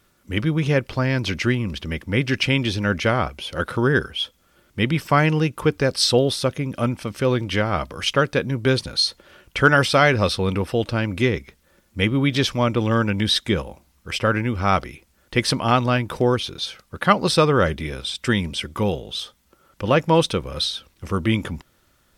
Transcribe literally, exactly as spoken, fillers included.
Maybe we had plans or dreams to make major changes in our jobs, our careers. Maybe finally quit that soul-sucking, unfulfilling job or start that new business, turn our side hustle into a full-time gig. Maybe we just wanted to learn a new skill or start a new hobby, take some online courses, or countless other ideas, dreams, or goals. But like most of us, if we're being completely